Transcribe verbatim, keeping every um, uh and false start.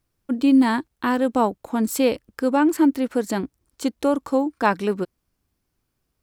अलाउद्दीनआ आरोबाव खनसे गोबां सान्थ्रिफोरजों चित्तौड़खौ गाग्लोबो।